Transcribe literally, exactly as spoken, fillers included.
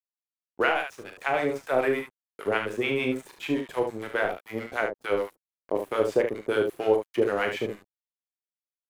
Rat's an Italian study that Ramazzini Institute, talking about the impact of, of first, second, third, fourth generation